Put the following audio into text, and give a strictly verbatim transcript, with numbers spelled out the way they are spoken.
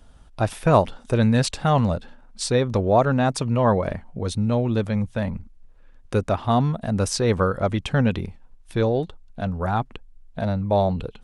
I felt that in this townlet, save the water gnats of Norway, was no living thing, that the hum and the savor of eternity filled and wrapped and embalmed it.